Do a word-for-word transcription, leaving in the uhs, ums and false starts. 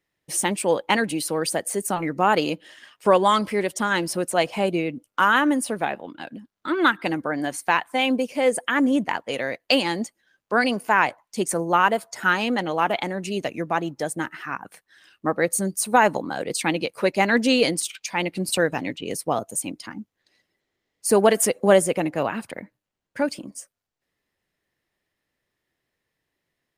central energy source that sits on your body for a long period of time. So it's like, hey, dude, I'm in survival mode. I'm not going to burn this fat thing because I need that later. And burning fat takes a lot of time and a lot of energy that your body does not have. Remember, it's in survival mode. It's trying to get quick energy and trying to conserve energy as well at the same time. So what it's what is it going to go after? Proteins.